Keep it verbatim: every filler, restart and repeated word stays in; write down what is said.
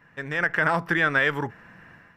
не на канал три, а на Евро